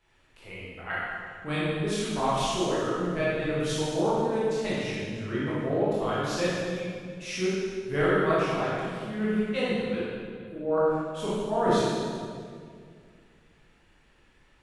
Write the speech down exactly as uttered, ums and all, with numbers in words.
came back when Mister Fox Sawyer, who had been of subordinate attention during the whole time, said he should very much like to hear the end of it, or so far as it